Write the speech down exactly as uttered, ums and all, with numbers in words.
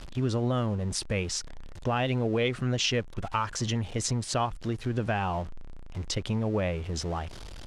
He was alone in space, gliding away from the ship with oxygen hissing softly through the valve and ticking away his life.